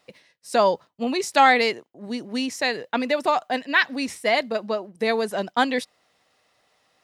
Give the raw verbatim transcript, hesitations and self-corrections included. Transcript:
So when we started, we we said, I mean, there was all, and not we said, but but there was an understanding